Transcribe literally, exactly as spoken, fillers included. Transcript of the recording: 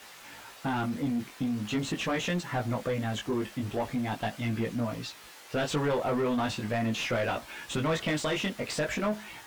um, in, in gym situations have not been as good in blocking out that ambient noise. So that's a real a real nice advantage straight up. So noise cancellation, exceptional.